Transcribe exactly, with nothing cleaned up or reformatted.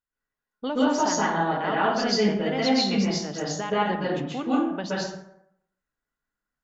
La façana lateral presenta tres finestres d'arc de mig punt